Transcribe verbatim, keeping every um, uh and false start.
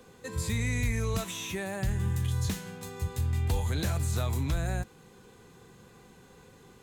Тіла вщерть, погляд завмер.